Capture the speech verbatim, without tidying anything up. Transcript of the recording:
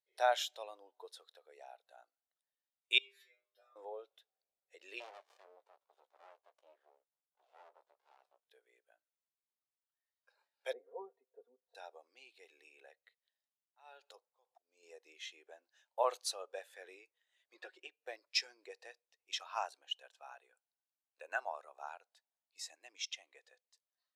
Társtalanul kocogtak a járdán. Éjfél után volt, egy lényeg felmutatkozott rajta kívül, a hallgatott házak tövében. Pedig volt itt az utcában még egy lélek, állt a kapu mélyedésében, arccal befelé, mint aki éppen csöngetett és a házmestert várja. De nem arra várt, hiszen nem is csengetett.